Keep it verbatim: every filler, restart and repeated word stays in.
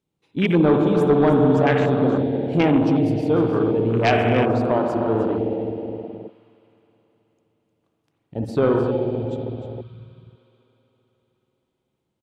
Even though he's the one who's actually going to hand Jesus over, that he has no responsibility. And so,